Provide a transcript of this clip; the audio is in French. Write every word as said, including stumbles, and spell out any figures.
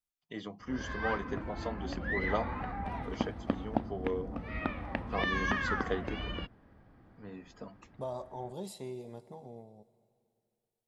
Et ils ont plus justement les têtes pensantes de ces projets-là euh, chez Activision pour euh, faire des jeux de cette qualité, quoi. Mais putain. Bah, en vrai, c'est maintenant. On...